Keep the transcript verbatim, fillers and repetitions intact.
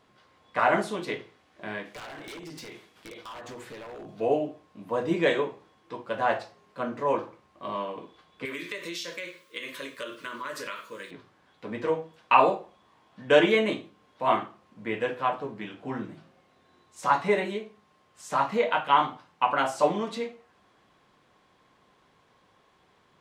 કારણ શું છે? કારણ એ જ છે કે આ જો ફેલાવો બહુ વધી ગયો તો કદાચ કંટ્રોલ કેવી રીતે થઈ શકે એને ખાલી કલ્પનામાં જ રાખો રહ્યું. તો મિત્રો આવો ડરીએ નહીં, પણ બેદરકાર તો બિલકુલ નહીં. સાથે રહીએ, સાથે આ કામ આપણા સૌનું છે.